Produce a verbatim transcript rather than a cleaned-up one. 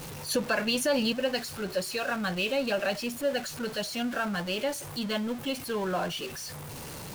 Supervisa el Llibre d'Explotació Ramadera i el Registre d'Explotacions Ramaderes i de Nuclis Zoològics.